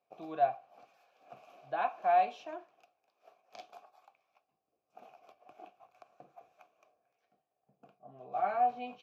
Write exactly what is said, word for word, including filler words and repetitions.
altura da caixa. Vamos lá, gente.